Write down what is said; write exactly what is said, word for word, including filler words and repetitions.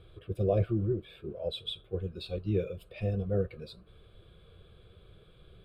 with Elihu Root, who also supported this idea of Pan-Americanism.